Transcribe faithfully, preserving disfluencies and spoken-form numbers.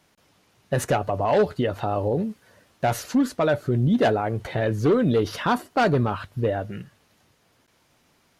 Es gab aber auch die Erfahrung, dass Fußballer für Niederlagen persönlich haftbar gemacht werden.